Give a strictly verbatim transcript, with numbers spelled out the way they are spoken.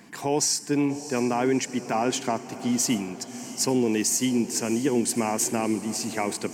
Kosten der neuen Spitalstrategie sind, sondern es sind Sanierungsmaßnahmen, die sich aus der